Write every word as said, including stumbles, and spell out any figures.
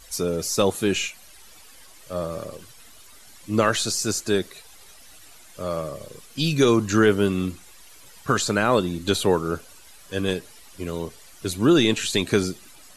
It's a selfish, uh, narcissistic, uh, ego-driven personality disorder, and it, you know, is really interesting because